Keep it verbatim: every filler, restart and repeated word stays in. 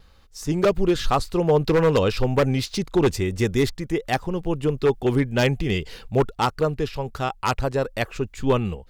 সিঙ্গাপুরের স্বাস্থ্য মন্ত্রণালয় সোমবার নিশ্চিত করেছে যে দেশটিতে এখনো পর্যন্ত কোভিড নাইন্টিনে মোট আক্রান্তের সংখ্যা আট হাজার একশো চুয়ান্ন